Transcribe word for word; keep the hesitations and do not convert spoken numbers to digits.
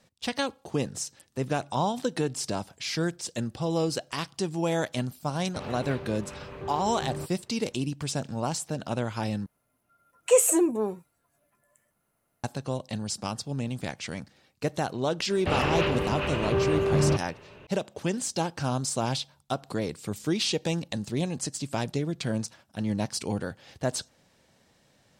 Check out Quince. They've got all the good stuff, shirts and polos, activewear, and fine leather goods, all at fifty to eighty percent less than other high-end. Kissin mo. Ethical and responsible manufacturing. Get that luxury vibe without the luxury price tag. Hit up quince.com slash upgrade for free shipping and three sixty-five day returns on your next order. That's